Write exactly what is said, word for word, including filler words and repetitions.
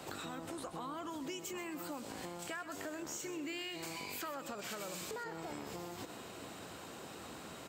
Karpuz ağır olduğu için en son. Gel bakalım şimdi salatalık alalım.